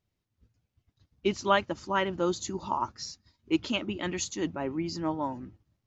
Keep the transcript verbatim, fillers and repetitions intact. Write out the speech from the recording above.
It's like the flight of those two hawks. It can't be understood by reason alone.